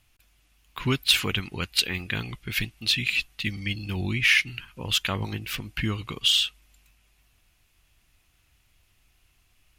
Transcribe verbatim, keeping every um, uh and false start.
Kurz vor dem Ortseingang befinden sich die minoischen Ausgrabungen von Pyrgos.